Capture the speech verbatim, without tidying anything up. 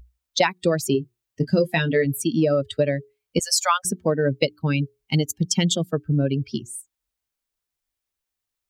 Jack Dorsey, the co-founder and C E O of Twitter, is a strong supporter of Bitcoin and its potential for promoting peace.